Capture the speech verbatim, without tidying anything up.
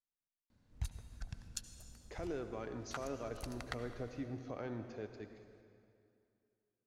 Kanne war in zahlreichen karitativen Vereinen tätig.